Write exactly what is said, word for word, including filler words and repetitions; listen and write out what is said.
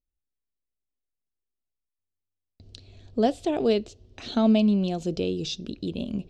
Let's start with how many meals a day you should be eating.